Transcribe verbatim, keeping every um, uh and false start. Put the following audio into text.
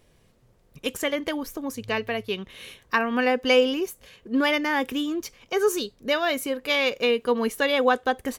Excelente gusto musical para quien armó la playlist. No era nada cringe. Eso sí, debo decir que eh, como historia de Wattpad que